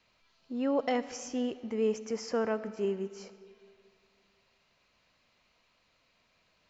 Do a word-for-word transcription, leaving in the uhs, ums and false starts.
ю эф си двести сорок девять